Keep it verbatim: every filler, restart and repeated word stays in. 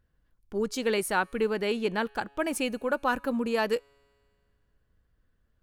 பூச்சிகளை சாப்பிடுவதை என்னால் கற்பனை செய்து கூட பார்க்க முடியாது.